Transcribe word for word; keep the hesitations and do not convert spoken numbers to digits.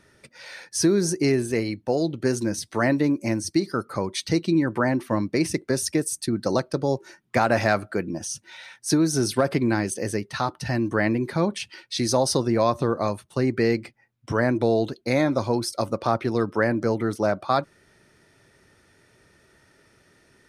Suze is a bold business branding and speaker coach, taking your brand from basic biscuits to delectable, gotta have goodness. Suze is recognized as a top ten branding coach. She's also the author of Play Big, Brand Bold, and the host of the popular Brand Builders Lab podcast.